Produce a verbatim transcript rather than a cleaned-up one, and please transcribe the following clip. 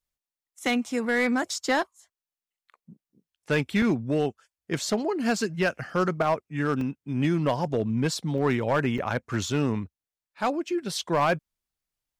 Thank you very much, Jeff. Thank you. Well, if someone hasn't yet heard about your n- new novel, Miss Moriarty, I presume, how would you describe